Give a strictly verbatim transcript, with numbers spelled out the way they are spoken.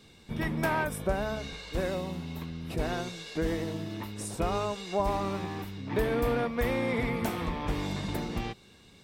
Recognize that you can be someone new to me.